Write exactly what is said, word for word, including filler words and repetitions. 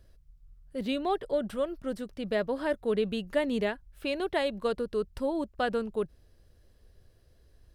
Remote ও drone প্রযুক্তি ব্যবহার করে বিজ্ঞানীরা ফেনোটাইপগত তথ্যও উৎপাদন করতে পারেন।